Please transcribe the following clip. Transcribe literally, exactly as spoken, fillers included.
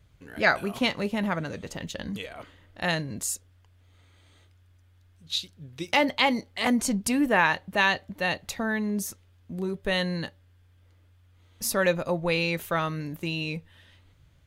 right Yeah, now. we can't we can't have another detention. Yeah. And she, the... and and and to do that, that that turns Lupin sort of away from the